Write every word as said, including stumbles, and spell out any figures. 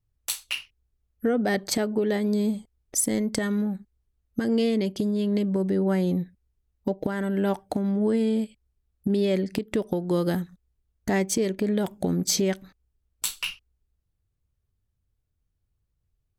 Robert Kyagulanyi Ssentamu ma ngene ki nying ni Bobi Wine okwano lok kom wer myel ki tuko goga kacel ki lok kom cik.